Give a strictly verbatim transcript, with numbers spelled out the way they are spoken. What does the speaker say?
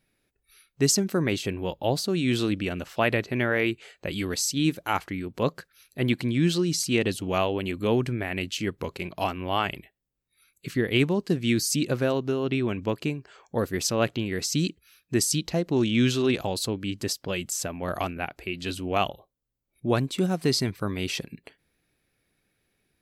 This information will also usually be on the flight itinerary that you receive after you book, and you can usually see it as well when you go to manage your booking online. If you're able to view seat availability when booking, or if you're selecting your seat, the seat type will usually also be displayed somewhere on that page as well. Once you have this information,